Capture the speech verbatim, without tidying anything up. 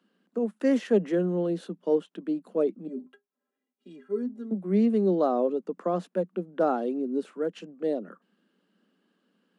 though fish are generally supposed to be quite mute. He heard them grieving aloud at the prospect of dying in this wretched manner.